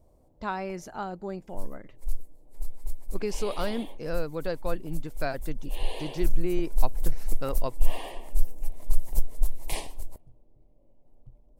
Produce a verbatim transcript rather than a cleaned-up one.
ties uh, going forward? Okay, so I am uh, what I call indefatigably opti- uh, op-